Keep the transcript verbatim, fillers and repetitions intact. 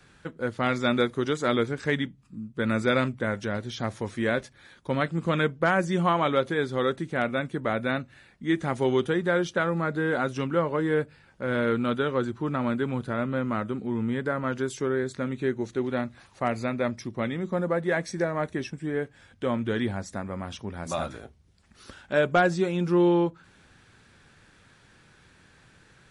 فرزندت کجاست البته خیلی به نظرم در جهت شفافیت کمک میکنه. بعضی ها هم البته اظهاراتی کردن که بعدن یه تفاوتایی درش در اومده، از جمله آقای نادر قاضی‌پور نماینده محترم مردم ارومیه در مجلس شورای اسلامی که گفته بودن فرزندم چوپانی میکنه، بعد یه عکسی در اومد که ایشون توی دامداری هستن و مشغول هستن. بله. بعضیا این رو